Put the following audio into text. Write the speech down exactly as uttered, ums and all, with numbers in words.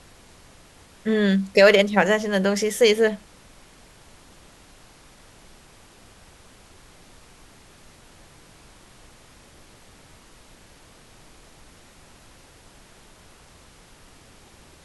嗯，给我点挑战性的东西试一试。